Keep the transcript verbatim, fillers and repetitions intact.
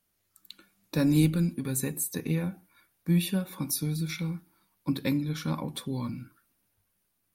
Daneben übersetzte er Bücher französischer und englischer Autoren.